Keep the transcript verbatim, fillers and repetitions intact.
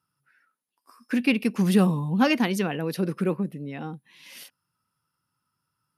그 그렇게 이렇게 구부정하게 다니지 말라고 저도 그러거든요.